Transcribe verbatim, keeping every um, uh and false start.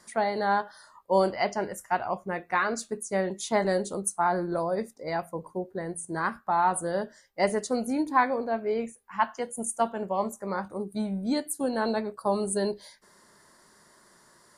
Trainer und Ettan ist gerade auf einer ganz speziellen Challenge und zwar läuft er von Koblenz nach Basel. Er ist jetzt schon sieben Tage unterwegs, hat jetzt einen Stop in Worms gemacht und wie wir zueinander gekommen sind,